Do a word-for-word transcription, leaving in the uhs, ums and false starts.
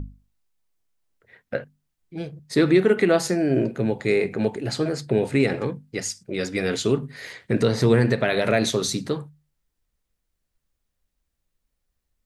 Ah, sí, sí, yo creo que lo hacen como que, como que la zona es como fría, ¿no? Ya es, ya es bien al sur. Entonces, seguramente para agarrar el solcito.